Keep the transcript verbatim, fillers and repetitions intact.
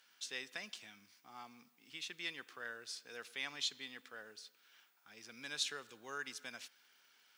Today, thank him. Um, he should be in your prayers. Their family should be in your prayers. Uh, he's a minister of the word. He's been a